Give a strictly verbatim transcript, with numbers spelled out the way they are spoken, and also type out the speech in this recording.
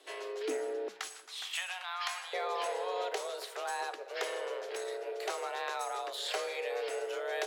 Should've known your wood was flat, coming out all sweet and drip.